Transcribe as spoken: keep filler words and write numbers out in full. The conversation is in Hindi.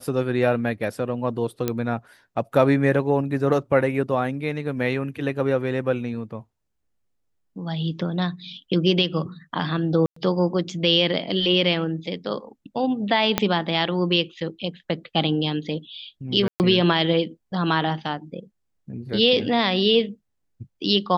से तो फिर यार मैं कैसे रहूंगा दोस्तों के बिना। अब कभी मेरे को उनकी जरूरत पड़ेगी तो आएंगे ही नहीं, कि मैं ही उनके लिए कभी अवेलेबल नहीं हूँ तो। वही तो ना। क्योंकि देखो, अ, हम दोस्तों को कुछ देर ले रहे हैं उनसे, तो वो जाहिर सी बात है यार, वो भी एक्सपेक्ट करेंगे हमसे कि वो एग्जैक्टली। भी हमारे हमारा साथ दे। ये एग्जैक्टली। ना ये ये